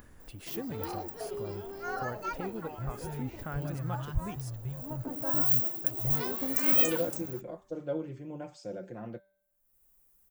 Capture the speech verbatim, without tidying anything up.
Shillings, I exclaimed, for a table that costs three times as much at least. هو دلوقتي اللي في اكتر دوري فيه منافسه، لكن عندك